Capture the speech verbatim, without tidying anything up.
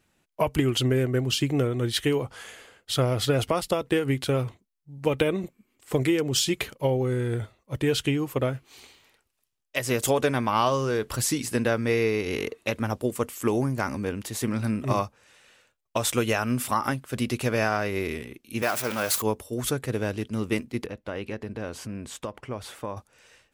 oplevelse med, med musikken, når, når de skriver. Så, så lad os bare starte der, Victor. Hvordan fungerer musik og, øh, og det at skrive for dig? Altså, jeg tror, den er meget øh, præcis, den der med, at man har brug for et flow en gang imellem, til simpelthen mm. at, at slå hjernen fra, ikke? Fordi det kan være, øh, i hvert fald når jeg skriver prosa, kan det være lidt nødvendigt, at der ikke er den der sådan stopklods for,